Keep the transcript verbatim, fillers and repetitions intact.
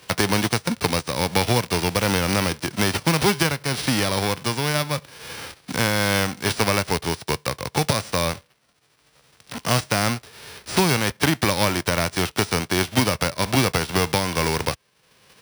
Hát én mondjuk azt nem tudom, az, abban a hordozóban remélem nem egy négy hónapos gyereket síjjel a hordozójában. E, és szóval lefotózkodtak a kopasszal. Aztán szóljon egy tripla alliterációs köszöntés Budape- a Budapestből Bangalorba